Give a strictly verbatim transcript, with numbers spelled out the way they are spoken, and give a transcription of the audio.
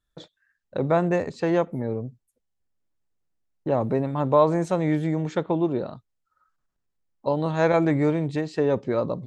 E, ben de şey yapmıyorum. Ya benim hani bazı insanın yüzü yumuşak olur ya. Onu herhalde görünce şey yapıyor adam.